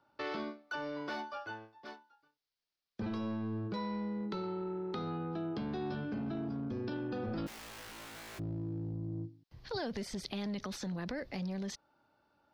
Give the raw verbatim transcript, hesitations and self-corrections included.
Hello, this is Ann Nicholson Weber, and you're listening